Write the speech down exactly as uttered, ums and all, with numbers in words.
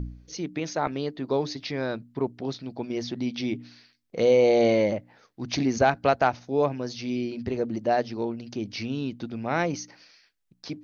esse pensamento, igual você tinha proposto no começo ali, de é, utilizar plataformas de empregabilidade, igual o LinkedIn e tudo mais, que